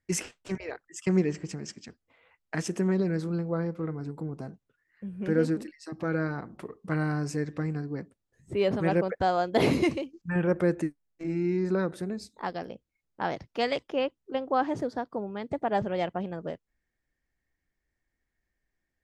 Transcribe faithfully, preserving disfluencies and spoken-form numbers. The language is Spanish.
Es que mira, es que mira, escúchame, escúchame. H T M L no es un lenguaje de programación como tal, pero se utiliza para, para hacer páginas web. Sí, eso me ¿Me, ha rep- contado Andrés. ¿Me repetís las opciones? Hágale. A ver, ¿qué, le- qué lenguaje se usa comúnmente para desarrollar páginas web?